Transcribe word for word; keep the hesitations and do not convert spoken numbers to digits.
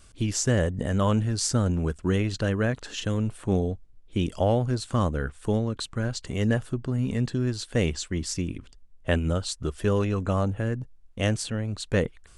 He said, and on his Son with rays direct shone full, he all his Father full expressed ineffably into his face received, and thus the filial Godhead answering spake.